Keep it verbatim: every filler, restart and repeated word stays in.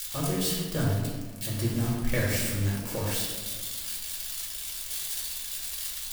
others had done and did not perish from that course.